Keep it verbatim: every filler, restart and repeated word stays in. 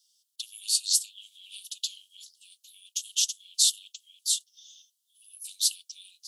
devices that you might have to do with, like uh, trench drains, slide drains, uh, things like that.